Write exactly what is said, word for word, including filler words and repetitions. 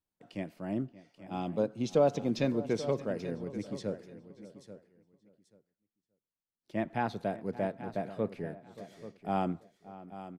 can't frame. Um, but he still has to contend with this hook right here, with Nikki's hook. Can't pass with that with that with that hook here. Um, um,